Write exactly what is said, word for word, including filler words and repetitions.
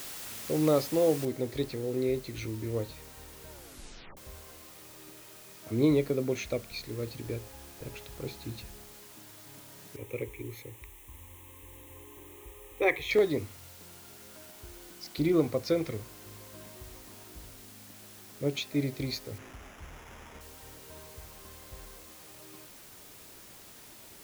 Он нас снова будет на третьей волне этих же убивать. А мне некогда больше тапки сливать, ребят. Так что простите. Я торопился. Так, еще один. С Кириллом по центру. ноль четыре триста.